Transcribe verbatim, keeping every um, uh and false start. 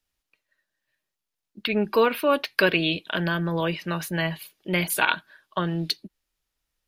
Dwi'n gorfod gyrru yn aml wythnos nesaf, ond